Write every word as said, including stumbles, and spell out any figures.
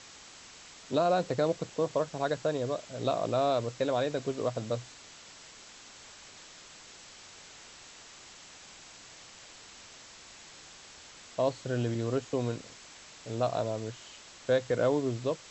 لا لا، انت كده ممكن تكون اتفرجت على حاجة تانية بقى. لا لا، بتكلم عليه ده جزء واحد بس. قصر اللي بيورثه من. لا انا مش فاكر قوي بالظبط.